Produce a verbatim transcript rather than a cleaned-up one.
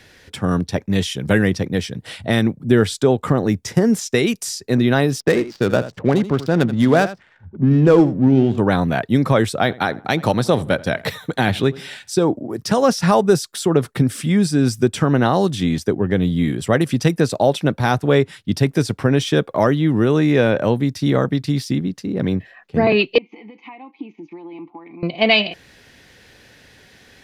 term technician, veterinary technician. And there are still currently ten states in the United States, so that's twenty percent of the U S No rules around that. You can call yourself, I, I, I can call myself a vet tech, actually. So tell us how this sort of confuses the terminologies that we're going to use, right? If you take this alternate pathway, you take this apprenticeship, are you really a L V T, R V T, C V T? I mean, right. You... It's, the title piece is really important. And I...